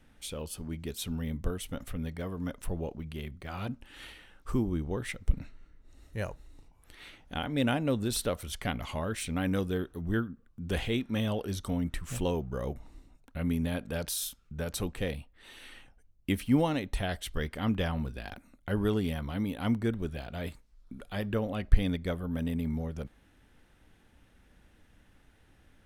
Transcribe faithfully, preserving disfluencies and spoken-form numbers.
ourselves so we get some reimbursement from the government for what we gave God, who we worshiping. Yeah. I mean, I know this stuff is kind of harsh, and I know there we're the hate mail is going to flow, bro. I mean, that that's that's okay. If you want a tax break, I'm down with that. I really am. I mean, I'm good with that. I I don't like paying the government any more than